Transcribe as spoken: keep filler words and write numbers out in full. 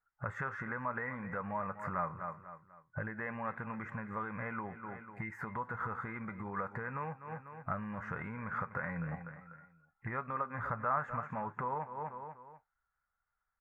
אשר שילם עליהם עם דמו על הצלב. על ידי אמונתנו בשני דברים אלו, כיסודות הכרחיים בגאולתנו, אנו נושעים מחטאינו. להיות נולד מחדש משמעותו